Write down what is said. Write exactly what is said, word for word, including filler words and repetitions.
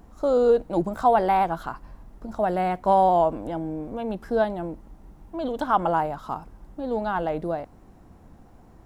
คือหนูเพิ่งเข้าวันแรกอะค่ะเพิ่งเข้าวันแรกก็ยังไม่มีเพื่อนยังไม่รู้จะทำอะไรอะค่ะไม่รู้งานอะไรด้วย